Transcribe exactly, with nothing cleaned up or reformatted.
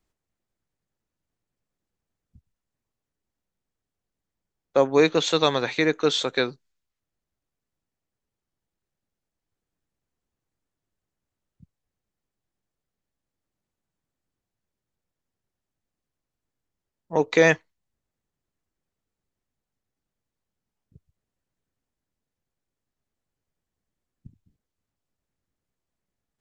طب وايه قصتها؟ ما تحكي لي القصة كده. اوكي.